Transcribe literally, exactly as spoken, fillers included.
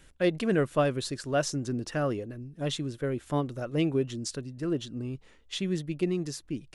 I had given her five or six lessons in Italian, and as she was very fond of that language and studied diligently, she was beginning to speak.